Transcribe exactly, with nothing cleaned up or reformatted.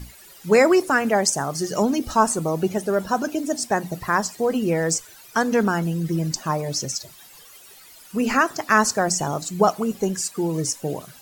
Where we find ourselves is only possible because the Republicans have spent the past forty years undermining the entire system. We have to ask ourselves what we think school is for.